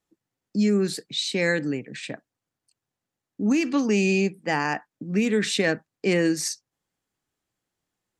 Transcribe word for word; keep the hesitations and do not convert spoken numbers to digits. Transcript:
use shared leadership. We believe that leadership is